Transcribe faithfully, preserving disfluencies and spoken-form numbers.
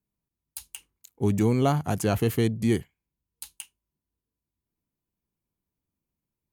òjò ńlá àti afẹ́fẹ́ díẹ̀.